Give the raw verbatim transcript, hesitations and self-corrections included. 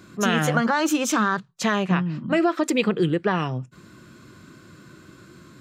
มามันก็ให้ชี้ชัดใช่ค่ะไม่ว่าเขาจะมีคนอื่นหรือเปล่า